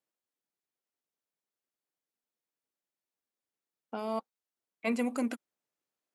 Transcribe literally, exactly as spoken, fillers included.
آه، أنتِ ممكن ت